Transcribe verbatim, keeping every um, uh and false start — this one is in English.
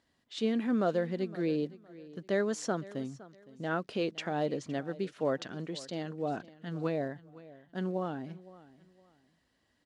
She and her mother had agreed that there was something. Now Kate tried as never before to understand what and where and why.